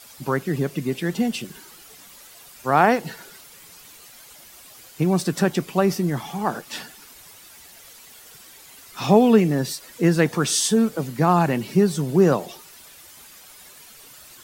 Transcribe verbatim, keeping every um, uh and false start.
break your hip to get your attention. Right? He wants to touch a place in your heart. Holiness is a pursuit of God and His will.